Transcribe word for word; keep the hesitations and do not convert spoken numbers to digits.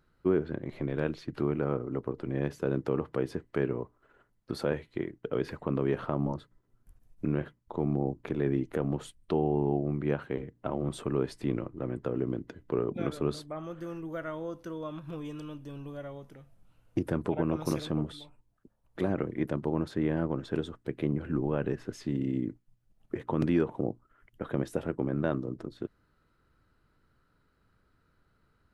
tuve, o sea, en general sí tuve la, la oportunidad de estar en todos los países, pero tú sabes que a veces cuando viajamos no es como que le dedicamos todo un viaje a un solo destino, lamentablemente. Pero Claro, nos nosotros vamos de un lugar a otro, vamos moviéndonos de un lugar a otro y tampoco para no conocer un poco conocemos, más. claro, y tampoco no se llegan a conocer esos pequeños lugares así escondidos como los que me estás recomendando. Entonces,